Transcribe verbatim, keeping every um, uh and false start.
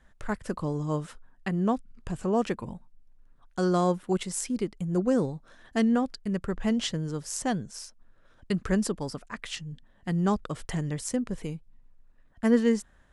practical love and not pathological, a love which is seated in the will and not in the propensions of sense, in principles of action and not of tender sympathy. And it is